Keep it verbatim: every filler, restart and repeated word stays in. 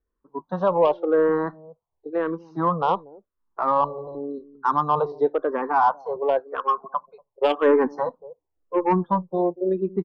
ঘুরতে যাব আসলে এটা আমি শিওর না, কারণ আমার নলেজ যে কটা জায়গা আছে এগুলো আর কি আমার মোটামুটি ঘোরা হয়ে গেছে। তো বন্ধু, তো তুমি কি কিছু